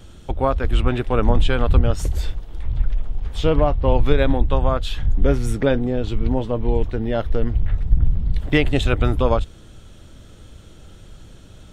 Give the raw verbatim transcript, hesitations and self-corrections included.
Pokład, jak już będzie po remoncie, natomiast trzeba to wyremontować bezwzględnie, żeby można było ten jachtem pięknie się reprezentować.